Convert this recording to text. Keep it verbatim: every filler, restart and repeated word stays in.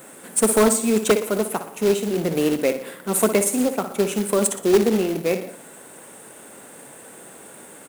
So first you check for the fluctuation in the nail bed. Now for testing the fluctuation, first hold the nail bed